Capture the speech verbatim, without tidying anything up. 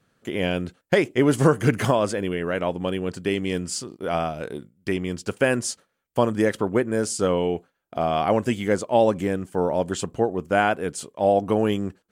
And hey, it was for a good cause anyway, right? All the money went to Damien's uh, Damien's defense, funded the expert witness. So uh, I want to thank you guys all again for all of your support with that. It's all going